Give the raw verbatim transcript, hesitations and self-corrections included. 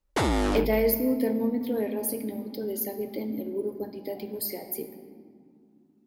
Eta ez du termometro errazek neurtu dezaketen helburu kuantitatibo zehatzik.